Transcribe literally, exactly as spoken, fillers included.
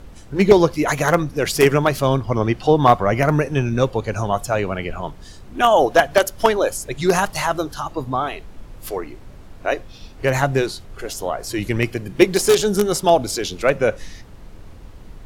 Let me go look. The, I got them. They're saved on my phone. Hold on. Let me pull them up. Or I got them written in a notebook at home. I'll tell you when I get home. No, that that's pointless. Like you have to have them top of mind for you, right? You got to have those crystallized so you can make the big decisions and the small decisions, right? The